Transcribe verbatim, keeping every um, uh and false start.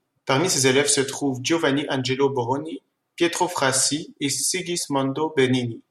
Parmi ses élèves se trouvent Giovanni Angelo Borroni, Pietro Frassi et Sigismondo Benini.